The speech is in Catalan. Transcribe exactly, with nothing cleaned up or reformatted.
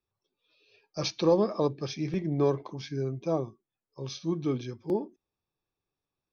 Es troba al Pacífic nord-occidental: el sud del Japó i Hawaii.